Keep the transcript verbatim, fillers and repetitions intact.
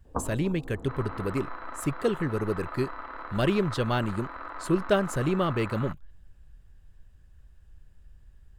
சலீமைக் கட்டுப்படுத்துவதில் சிக்கல்கள் வருவதற்கு மரியம் ஜமானியும் சுல்தான் சலீமா பேகமும்.